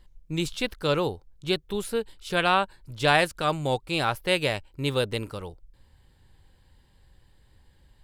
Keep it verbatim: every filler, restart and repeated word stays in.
निश्चत करो जे तुस छड़ा जायज़ कम्म मौकें आस्तै गै निवेदन करो।